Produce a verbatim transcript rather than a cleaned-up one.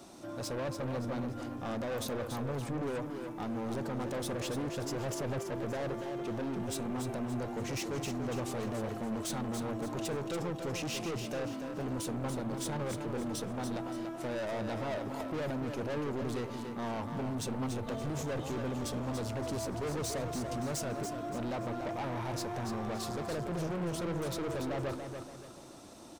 د سبا سمز باندې دا یو سبق آموز جوړ و نو ځکه ما تاسو سره شریک شخصي هر سبق ته پدار چې بل مسلمان ته موږ کوشش کوو چې موږ به فائدہ ورکړو نقصان نه ورکړو چې ته هم کوشش کوې چې بل مسلمان له نقصان ورکړي بل مسلمان له دغه خپل اړه کې راوي ورځي بل مسلمان له تکلیف ورکړي بل مسلمان له ځکه چې بوغو ساتي چې نه ساتي الله پاک په هغه هر څه ته نو باسي ځکه ټول ژوند یو سره ورسره الله پاک